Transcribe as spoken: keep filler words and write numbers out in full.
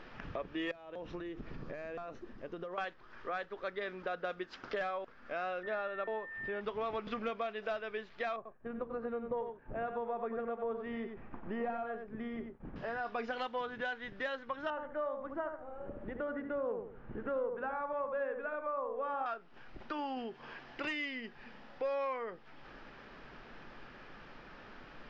of the uh, mostly, and, uh, and to the right, right hook again, Dada Vizquel. Ayan nga, na po, sinundok naman, zoom naman ni Dada Vizquel. Sinundok na sinundok. Ayan po, babagsak na po si D R S Lee. Ayan na, bagsak na po si D R S Lee. D R S, bagsak, dito, bagsak. Dito, dito, dito. Bilangan mo, be, bilangan mo. One, two, three, four.